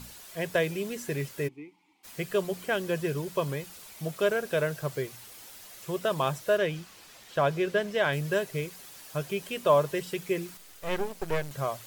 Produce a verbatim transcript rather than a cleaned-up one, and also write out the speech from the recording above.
ऐं तइलीमी सिरिश्ते जे हिक मुख्य अंग जे रूप में मुक़रर करणु खपे, छो त मास्तर ई शागिर्दनि जे आईंदह खे हक़ीक़ी तौर ते शिकिल ऐं रूप ॾियनि था।